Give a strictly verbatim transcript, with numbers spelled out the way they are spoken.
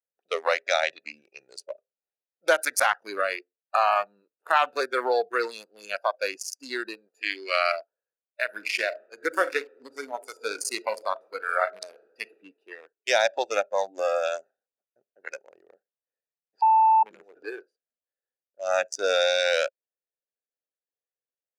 the right guy to be in this spot. That's exactly right. Um, Crowd played their role brilliantly. I thought they steered into uh, every ship. A good friend Jake looks like he wants us to see a post on Twitter. I'm going to take a peek here. Yeah, I pulled it up on the... I read it while you were... I don't know what it is. Uh, it's a...